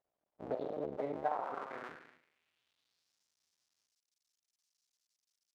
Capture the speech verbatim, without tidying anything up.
bem, bem da hora.